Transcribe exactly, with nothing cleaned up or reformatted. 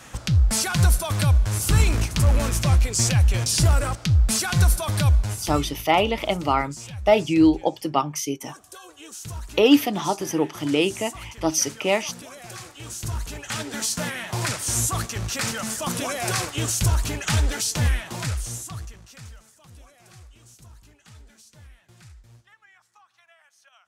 Zou ze veilig en warm bij Jules op de bank zitten. Even had het erop geleken dat ze kerst